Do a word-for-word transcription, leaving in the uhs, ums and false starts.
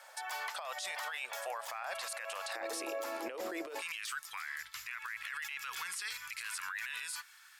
Call two three four five to schedule a taxi. No pre-booking is required. They operate every day but Wednesday because the marina is